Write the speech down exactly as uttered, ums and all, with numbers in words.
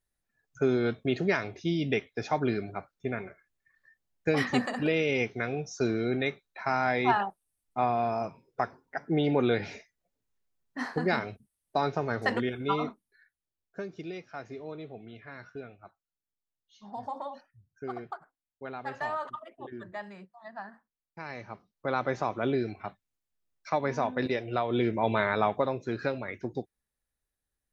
คือมีทุกอย่างที่เด็กจะชอบลืมครับที่นั่นอ่ะเครื่องคิดเลขหนังสือเน็กไทค่ะเอ่อปากกามีหมดเลยทุกอย่างตอนสมัยผมสนุกเรียนนี่เนาะเครื่องคิดเลขคาซิโอนี่ผมมีห้าเครื่องครับโอ้โหคือเวลาไปสอบจำได้ว่าก็ไม่ถูกลืมเหมือนกันนี่ใช่ไหมคะใช่ครับเวลาไปสอบแล้วลืมครับเข้าไปอืสอบไปเรียนมเราลืมเอามาเราก็ต้องซื้อเครื่องใหม่ทุก